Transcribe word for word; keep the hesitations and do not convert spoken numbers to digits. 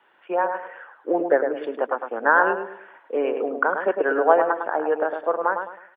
un permiso internacional, eh, un canje, pero luego además hay otras formas